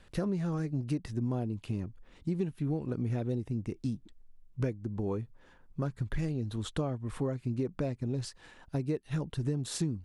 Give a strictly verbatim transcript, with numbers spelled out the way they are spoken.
Tell me how I can get to the mining camp, even if you won't let me have anything to eat," begged the boy. "My companions will starve before I can get back unless I get help to them soon."